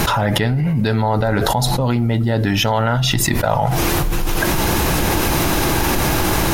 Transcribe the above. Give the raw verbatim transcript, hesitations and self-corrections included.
Hagen demanda le transport immédiat de Jeanlin chez ses parents.